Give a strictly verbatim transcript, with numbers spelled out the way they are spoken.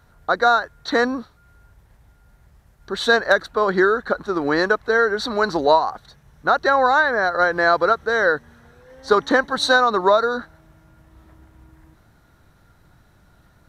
I got ten percent expo here cutting through the wind up there. There's some winds aloft. Not down where I am at right now, but up there. So ten percent on the rudder.